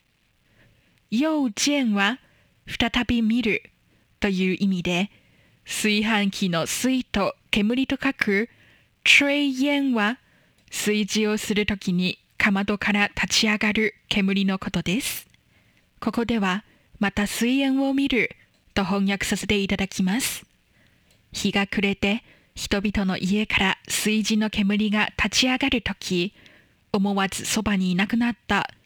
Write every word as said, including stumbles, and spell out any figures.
又见は再び見るという意味で、炊飯器の水と煙と書く炊煙は炊事をするときにかまどから立ち上がる煙のことです。ここではまた炊煙を見ると翻訳させていただきます。日が暮れて人々の家から炊事の煙が立ち上がるとき、思わずそばにいなくなった